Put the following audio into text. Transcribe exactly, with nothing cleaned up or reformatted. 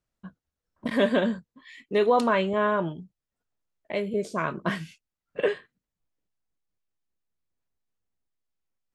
นึกว่าไม้งามไอ้ที่สามอัน